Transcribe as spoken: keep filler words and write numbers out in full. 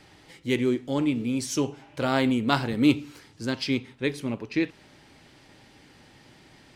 jer joj oni nisu trajni mahremi. Znači, rekli smo na početku,